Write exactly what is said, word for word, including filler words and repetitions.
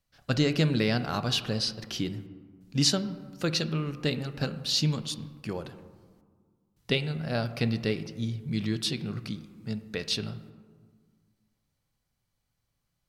Og derigennem lærer en arbejdsplads at kende. Ligesom for eksempel Daniel Palm Simonsen gjorde det. Daniel er kandidat i miljøteknologi med en bachelor.